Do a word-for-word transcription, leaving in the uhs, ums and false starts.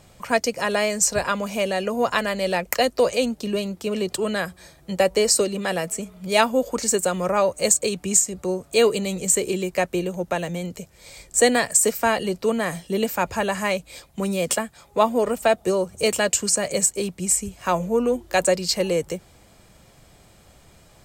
Democratic Alliance re amohela le ho ananela qeto e nkilweng ke letona Ntate Solly Malatsi ya ho kgutlisetsa morao S A B C Bill eo e neng e se e le ka pele ho Palamente. Sena se fa letona le lefapha la hae monyetla wa ho re fa bill e tla thusa S A B C haholo ka tsa ditjhelete.